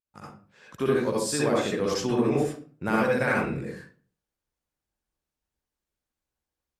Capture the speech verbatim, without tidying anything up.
których odsyła się do szturmów nawet rannych.